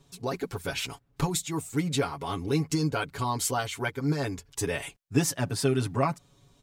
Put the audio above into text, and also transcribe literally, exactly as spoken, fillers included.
like a professional. Post your free job on linkedin dot com slash recommend today. This episode is brought